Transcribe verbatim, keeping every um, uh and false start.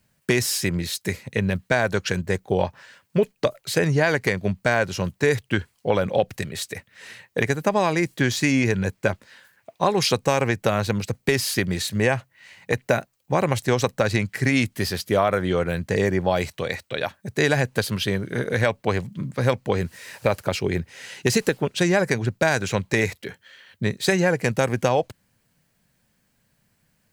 pessimisti ennen päätöksentekoa, mutta sen jälkeen, kun päätös on tehty, olen optimisti. Eli tämä tavallaan liittyy siihen, että alussa tarvitaan semmoista pessimismiä, että varmasti osattaisiin kriittisesti arvioida niitä eri vaihtoehtoja, että ei lähdettäisi semmoisiin helppoihin, helppoihin ratkaisuihin. Ja sitten kun sen jälkeen, kun se päätös on tehty, niin sen jälkeen tarvitaan optimisti.